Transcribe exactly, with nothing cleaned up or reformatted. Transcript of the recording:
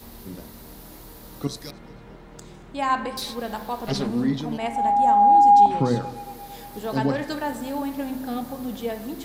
E a abertura da Copa do Mundo começa daqui a onze dias. Os jogadores do Brasil entram em campo no dia vinte